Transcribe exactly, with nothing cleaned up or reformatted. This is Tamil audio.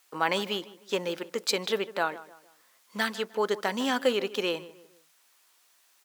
மனைவி என்னை விட்டு சென்று விட்டாள். நான் இப்போது தனியாக இருக்கிறேன்.